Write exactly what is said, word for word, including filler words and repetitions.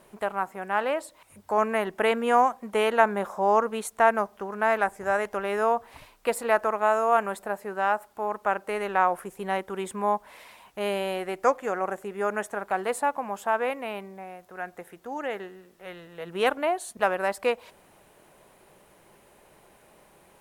internacionales, con el premio de la mejor vista nocturna de la ciudad de Toledo, que se le ha otorgado a nuestra ciudad por parte de la Oficina de Turismo eh, de Tokio. Lo recibió nuestra alcaldesa, como saben, en, eh, durante Fitur el, el, el viernes. La verdad es que